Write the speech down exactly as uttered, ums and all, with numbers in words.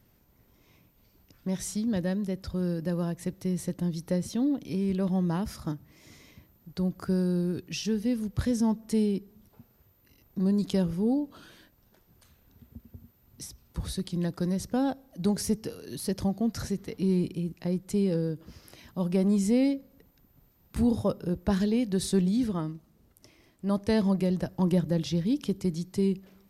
Merci, Madame, d'être, d'avoir accepté cette invitation. Et Laurent Maffre. Donc, euh, je vais vous présenter Monique Hervaux. Pour ceux qui ne la connaissent pas, donc cette, cette rencontre est, est, a été euh, organisée pour euh, parler de ce livre, Nanterre en guerre, en guerre d'Algérie, qui est édité